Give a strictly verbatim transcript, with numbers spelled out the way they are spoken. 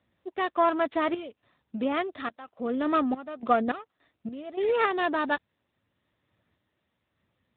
का कर्मचारी ब्याङ्क खाता खोल्नमा मद्दत गर्न मेरै आमा बाबा